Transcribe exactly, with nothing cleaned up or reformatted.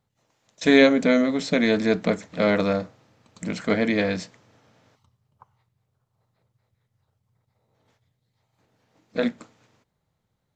Sí, a mí también me gustaría el jetpack, la verdad. Yo escogería ese. El,